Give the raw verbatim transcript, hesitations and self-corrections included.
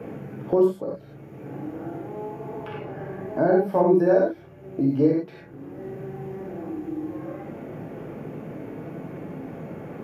whole square, and from there we get